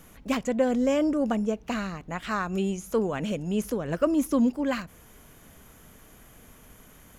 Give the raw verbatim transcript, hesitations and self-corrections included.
อยากจะเดินเล่นดูบรรยากาศนะคะมีสวนเห็นมีสวนแล้วก็มีซุ้มกุหลาบ